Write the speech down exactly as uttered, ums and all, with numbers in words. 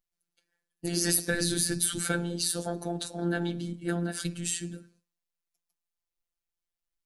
Les espèces de cette sous-famille se rencontrent en Namibie et en Afrique du Sud.